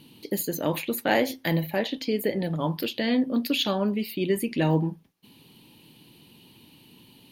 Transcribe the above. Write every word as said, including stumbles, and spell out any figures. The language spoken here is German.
ist es aufschlussreich, eine falsche These in den Raum zu stellen und zu schauen, wie viele sie glauben.